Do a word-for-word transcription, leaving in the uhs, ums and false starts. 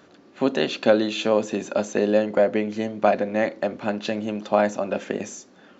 footage clearly shows his assailant grabbing him by the neck and punching him twice on the face